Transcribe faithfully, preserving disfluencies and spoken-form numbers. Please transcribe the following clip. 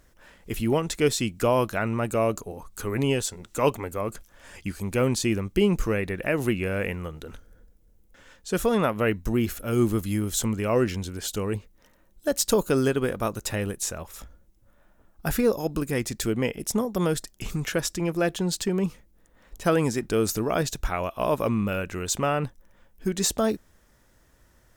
If you want to go see Gog and Magog, or Corineus and Gog-Magog, you can go and see them being paraded every year in London. So following that very brief overview of some of the origins of this story, let's talk a little bit about the tale itself. I feel obligated to admit it's not the most interesting of legends to me, telling as it does the rise to power of a murderous man, who despite